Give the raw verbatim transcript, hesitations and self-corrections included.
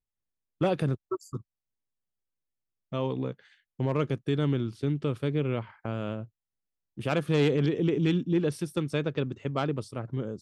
لا كانت قصه. اه والله. فمره كتينا من السنتر فاكر، راح آه، مش عارف هي ليه ليه- ليه- ليه الاسيستنت ساعتها كانت بتحب علي، بس راحت